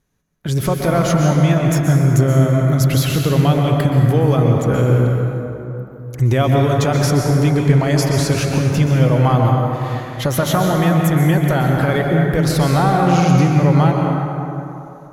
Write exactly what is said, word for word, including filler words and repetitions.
Și de fapt era și un moment când, spre sfârșitul romanului, când Voland, diavolul încearcă să-l convingă pe maestru să-și continue romanul. Și asta așa un moment meta în care un personaj din roman